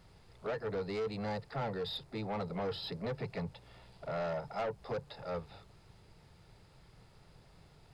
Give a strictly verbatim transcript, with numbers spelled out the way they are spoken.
record of the eighty-ninth Congress be one of the most significant uh, output of